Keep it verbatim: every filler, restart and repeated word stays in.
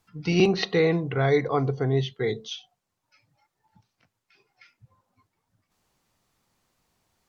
The ink stain dried on the finished page.